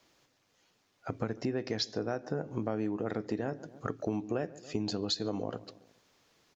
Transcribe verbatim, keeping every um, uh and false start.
A partir d'aquesta data va viure retirat per complet fins a la seva mort.